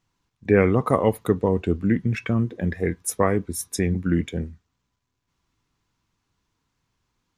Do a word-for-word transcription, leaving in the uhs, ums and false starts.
Der locker aufgebaute Blütenstand enthält zwei bis zehn Blüten.